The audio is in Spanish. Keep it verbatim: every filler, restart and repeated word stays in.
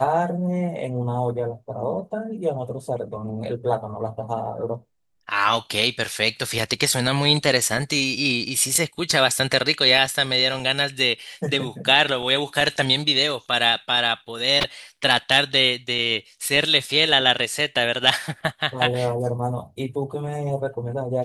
carne en una olla a las caraotas y en otro sartén el plátano, las tajadas, bro. Ah, ok, perfecto. Fíjate que suena muy interesante y, y, y sí se escucha bastante rico. Ya hasta me dieron ganas de, de buscarlo. Voy a buscar también videos para, para poder tratar de, de serle fiel a la receta, ¿verdad? Vale, vale, hermano. ¿Y tú qué me recomiendas allá?